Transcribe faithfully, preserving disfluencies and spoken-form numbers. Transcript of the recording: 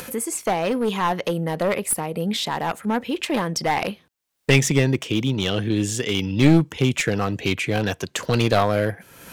This is Faye. We have another exciting shout out from our Patreon today. Thanks again to Katie Neal, who's a new patron on Patreon at the twenty dollars